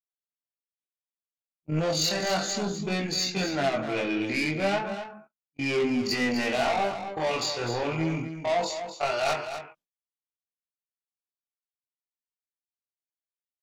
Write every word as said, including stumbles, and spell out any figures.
No serà subvencionable l'I V A i en general qualsevol impost pagat.